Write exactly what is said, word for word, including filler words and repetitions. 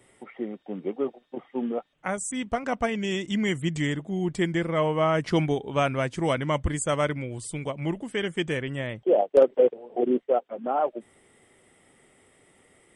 kunze kwekusunga. Asi panga paine imwe vhidhiyo iri kutendererawo vachombo vanhu vachirohwa nemapurisa vari muusungwa. Muri kuferefeta here nyaya? Mapurisa kana